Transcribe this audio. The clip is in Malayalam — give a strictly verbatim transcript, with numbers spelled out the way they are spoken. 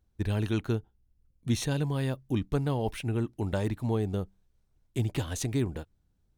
എതിരാളികൾക്ക് വിശാലമായ ഉൽപ്പന്ന ഓപ്ഷനുകൾ ഉണ്ടായിരിക്കുമോയെന്ന് എനിക്ക് ആശങ്കയുണ്ട്.